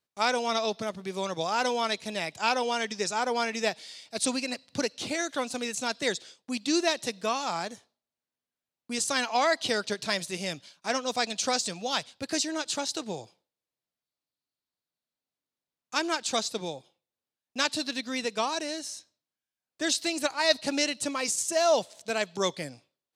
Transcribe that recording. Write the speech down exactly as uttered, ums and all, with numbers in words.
I don't want to open up or be vulnerable. I don't want to connect. I don't want to do this. I don't want to do that. And so we can put a character on somebody that's not theirs. We do that to God. We assign our character at times to him. I don't know if I can trust him. Why? Because you're not trustable. I'm not trustable. Not to the degree that God is. There's things that I have committed to myself that I've broken.